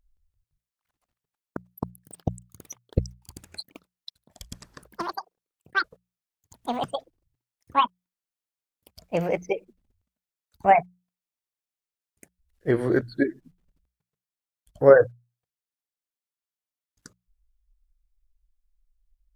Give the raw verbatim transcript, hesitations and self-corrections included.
Et vous c'est ouais. Et vous c'est ouais. Et vous c'est ouais.